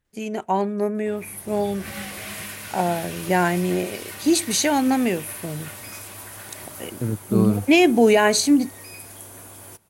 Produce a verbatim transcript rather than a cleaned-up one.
dediğini anlamıyorsun. Eee, yani hiçbir şey anlamıyorsun. Evet, doğru. Ne bu yani şimdi